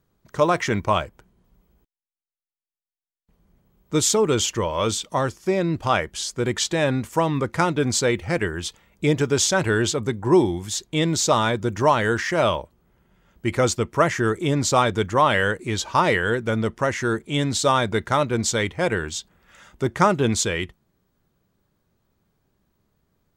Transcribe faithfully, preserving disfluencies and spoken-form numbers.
Collection pipe. The soda straws are thin pipes that extend from the condensate headers into the centers of the grooves inside the dryer shell. Because the pressure inside the dryer is higher than the pressure inside the condensate headers, the condensate